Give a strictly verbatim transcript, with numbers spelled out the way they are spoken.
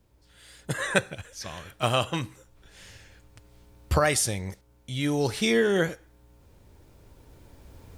Solid. Um, pricing. You will hear